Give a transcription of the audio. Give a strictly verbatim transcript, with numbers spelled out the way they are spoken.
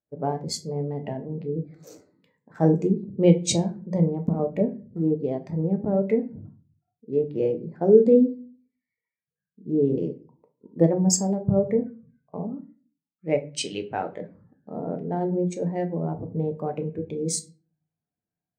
के बाद इसमें मैं डालूँगी हल्दी, मिर्चा, धनिया पाउडर, ये गया धनिया पाउडर, ये गया हल्दी, ये गरम मसाला पाउडर और रेड चिली पाउडर, और लाल मिर्च जो है वो आप अपने अकॉर्डिंग टू टेस्ट